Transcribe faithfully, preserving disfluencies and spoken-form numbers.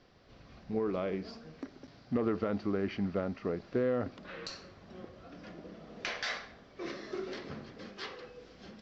More lies. Another ventilation vent right there.